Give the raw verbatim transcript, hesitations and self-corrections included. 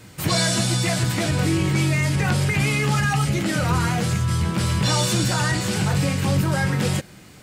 Swear that the death is gonna be the end of me when I look in your eyes. How sometimes I can't conquer everything.